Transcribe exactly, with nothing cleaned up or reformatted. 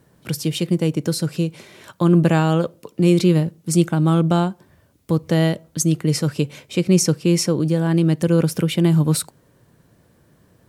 Prostě všechny tady tyto sochy on bral, nejdříve vznikla malba, poté vznikly sochy. Všechny sochy jsou udělány metodou roztroušeného vosku.